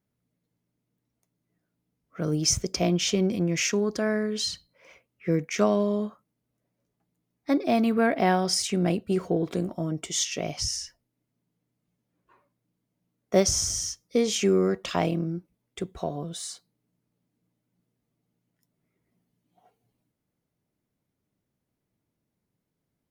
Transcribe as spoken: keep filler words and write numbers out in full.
Release the tension in your shoulders, your jaw, and anywhere else you might be holding on to stress. This is your time to pause.